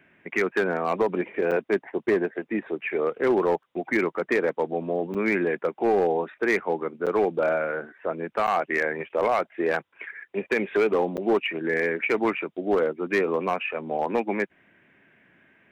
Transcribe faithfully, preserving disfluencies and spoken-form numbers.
nekje ocenjena na dobrih petsto petdeset tisoč evrov, v okviru katere pa bomo obnovili tako streho, garderobe, sanitarije, inštalacije in s tem seveda omogočili še boljše pogoje za delo našemu nogometnemu.